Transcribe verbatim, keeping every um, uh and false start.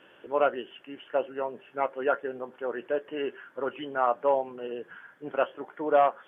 Morawiecki, wskazując na to, jakie będą priorytety, rodzina, dom, infrastruktura.